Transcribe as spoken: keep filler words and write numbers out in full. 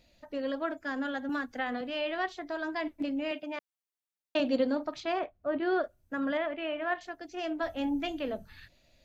തെറാപ്പികൾ കൊടുക്കുക എന്നുള്ളത് മാത്രമാണ്. ഒരു ഏഴ് വർഷത്തോളം കണ്ടിന്യൂ ആയിട്ട് ഞാൻ ചെയ്തിരുന്നു. പക്ഷെ ഒരു നമ്മള് ഒരു ഏഴ് വർഷമൊക്കെ ചെയ്യുമ്പോൾ എന്തെങ്കിലും